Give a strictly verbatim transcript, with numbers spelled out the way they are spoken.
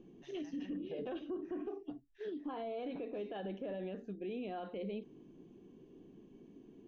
A Érica, coitada, que era minha sobrinha, ela teve